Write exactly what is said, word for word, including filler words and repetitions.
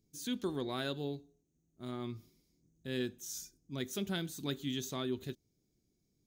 super reliable. Um, it's like sometimes, like you just saw, you'll catch